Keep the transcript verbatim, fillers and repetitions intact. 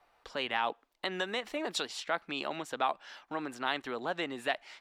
played out. And the thing that's really struck me almost about Romans nine through eleven is that